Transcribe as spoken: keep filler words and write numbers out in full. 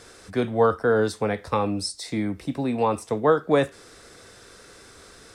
good workers when it comes to people he wants to work with.